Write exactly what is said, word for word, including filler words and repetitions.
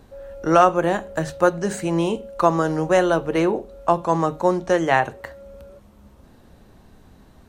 L'obra es pot definir com a novel·la breu o com a conte llarg.